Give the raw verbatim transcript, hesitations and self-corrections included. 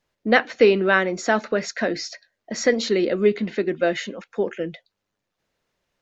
Napthine ran in South West Coast, essentially a reconfigured version of Portland.